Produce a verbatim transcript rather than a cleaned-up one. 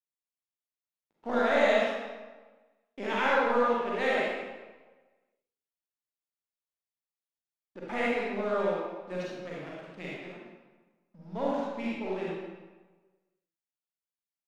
Whereas, in our world today, the pagan world doesn't pay much attention. Most people in